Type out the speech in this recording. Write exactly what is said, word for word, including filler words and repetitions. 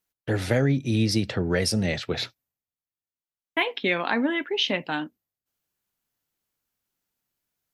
they're very easy to resonate with. Thank you. I really appreciate that.